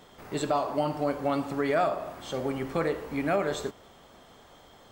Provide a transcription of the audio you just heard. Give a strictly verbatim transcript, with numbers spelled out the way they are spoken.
is about one point one three zero. So when you put it, you notice that